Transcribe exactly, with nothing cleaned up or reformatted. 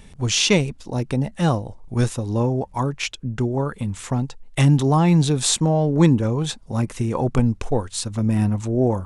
was shaped like an L, with a low arched door in front and lines of small windows like the open ports of a man of war.